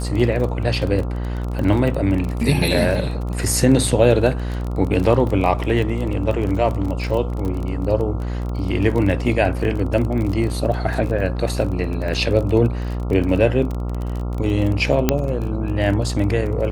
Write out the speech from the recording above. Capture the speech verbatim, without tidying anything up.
بس دي لعيبه كلها شباب، فان هم يبقى من دي حقيقة. في السن الصغير ده وبيقدروا بالعقليه دي يعني يقدروا يرجعوا بالماتشات ويقدروا يقلبوا النتيجه على الفريق اللي قدامهم، دي الصراحه حاجه تحسب للشباب دول وللمدرب. وان شاء الله الموسم الجاي يبقى